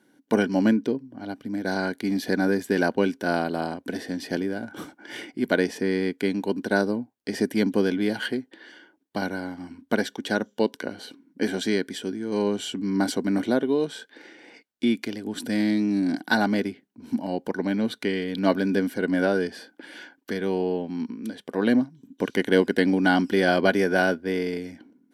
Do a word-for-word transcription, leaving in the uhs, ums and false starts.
por el momento, a la primera quincena desde la vuelta a la presencialidad, y parece que he encontrado ese tiempo del viaje para, para escuchar podcasts. Eso sí, episodios más o menos largos y que le gusten a la Mary, o por lo menos que no hablen de enfermedades. Pero no es problema, porque creo que tengo una amplia variedad de